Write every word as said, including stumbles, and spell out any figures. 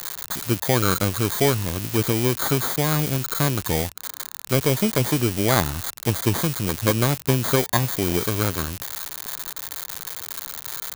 the corner of her forehead with a look so sly and comical that I think I should have laughed if the sentiment had not been so awfully irreverent.